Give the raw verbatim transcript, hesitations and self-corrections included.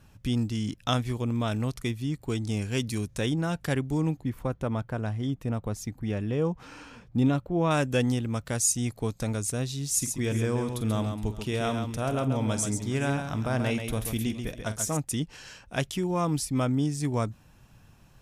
Pindi Environnement Notre Vie kwenye Radio Taina. Karibuni kuifuata makala hii tena kwa siku ya leo. Ninakuwa Daniel Makasi kwa utangazaji. Siku ya leo tunampokea mtaalamu wa mazingira ambaye anaitwa Philippe Aksanti, akiwa msimamizi wa